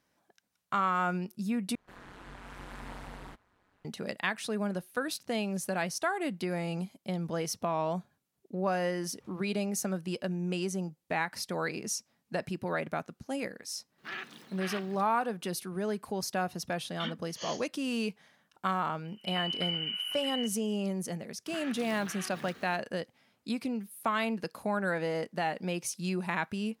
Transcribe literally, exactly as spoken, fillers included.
um, you do into it. Actually, one of the first things that I started doing in Blaseball was reading some of the amazing backstories that people write about the players. And there's a lot of just really cool stuff, especially on the Blaseball wiki, um, and in fanzines, and there's game jams and stuff like that, that you can find the corner of it that makes you happy